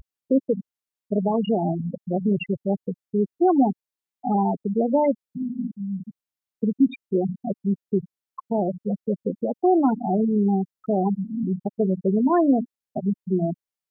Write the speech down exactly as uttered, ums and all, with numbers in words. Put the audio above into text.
продолжая различные классические темы, предлагает критически отнести к философии Платона, а именно к такому пониманию, обычно